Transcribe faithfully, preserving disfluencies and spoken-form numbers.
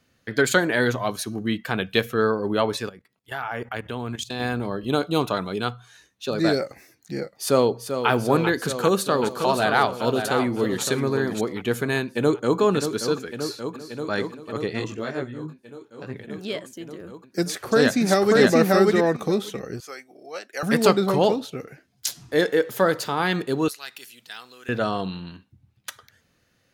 like there's certain areas obviously where we kind of differ, or we always say like, yeah, I, I don't understand, or you know, you know what I'm talking about, you know, shit like yeah. that. Yeah. So, so I wonder because so, CoStar will so call that out. It'll tell you where you're similar and what you're different in. It'll, it'll go into specifics. Like, okay, Angie, do I have you? I think I do. Yes, you do. It's crazy so, yeah. how many of my friends are on CoStar. It's like, what? Everyone is on CoStar. It, it, for a time, it was like if you downloaded um,